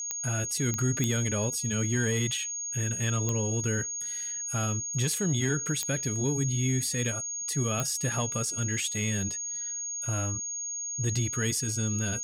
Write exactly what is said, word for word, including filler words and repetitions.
uh, to a group of young adults, you know, your age and, and a little older. Um, just from your perspective, what would you say to to us to help us understand um, the deep racism that